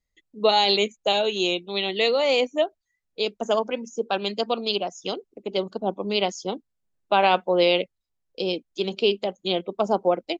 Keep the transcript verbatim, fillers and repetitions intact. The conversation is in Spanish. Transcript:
Vale, está bien. Bueno, luego de eso, eh, pasamos principalmente por migración, porque tenemos que pasar por migración para poder, eh, tienes que dictar- tener tu pasaporte.